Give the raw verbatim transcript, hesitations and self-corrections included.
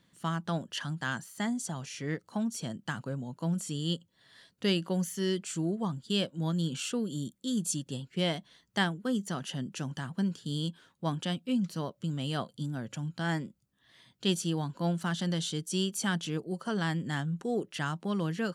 发动长达三小时空前大规模攻击，对公司主网页模拟数以亿级点阅，但未造成重大问题，网站运作并没有因而中断。这起网攻发生的时机恰值乌克兰南部扎波罗热